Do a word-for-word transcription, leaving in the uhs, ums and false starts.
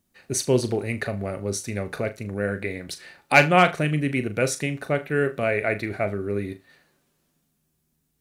disposable income went, was, you know, collecting rare games. I'm not claiming to be the best game collector, but I, I do have a really